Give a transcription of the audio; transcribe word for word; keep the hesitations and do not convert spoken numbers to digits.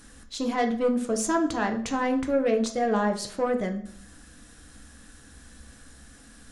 She had been for some time trying to arrange their lives for them.